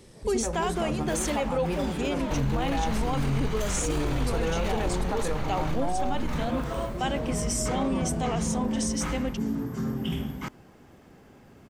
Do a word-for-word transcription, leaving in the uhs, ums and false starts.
O Estado ainda celebrou convênio de mais de nove vírgula cinco milhões de reais com o Hospital Bom Samaritano para aquisição e instalação de sistema de...